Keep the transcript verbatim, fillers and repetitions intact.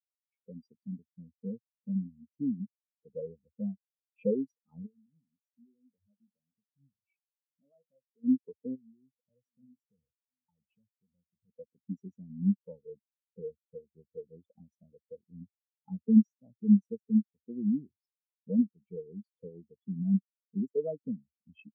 from September twenty-fifth, twenty nineteen, the day of the theft, shows Tyler Mann stealing the heavy bag of cash. My life has been for four years at a standstill. I just would like to pick up the pieces and move forward, Forth told reporters outside a courtroom. I've been stuck in the system for four years. One of the jurors told the two men it was the right thing, and she